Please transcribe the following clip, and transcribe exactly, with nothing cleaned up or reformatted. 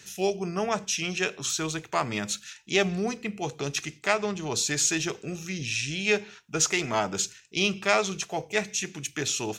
fogo não atinja os seus equipamentos. E é muito importante que cada um de vocês seja um vigia das queimadas. E em caso de qualquer tipo de pessoa